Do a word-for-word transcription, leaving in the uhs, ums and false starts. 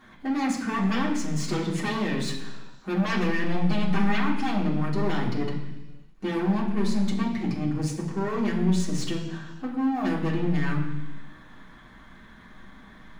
and ask her advice in state affairs. Her mother, and indeed the whole kingdom, were delighted. The only person to be pitied was the poor younger sister, of whom nobody now